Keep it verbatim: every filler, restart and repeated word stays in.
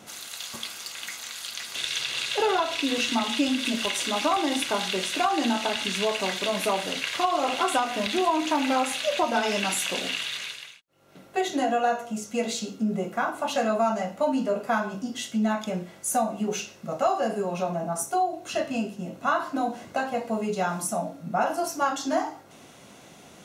Rolotki już mam pięknie podsmażone z każdej strony na taki złoto-brązowy kolor, a zatem wyłączam gaz i podaję na stół. Pyszne rolatki z piersi indyka, faszerowane pomidorkami i szpinakiem są już gotowe, wyłożone na stół, przepięknie pachną. Tak jak powiedziałam, są bardzo smaczne.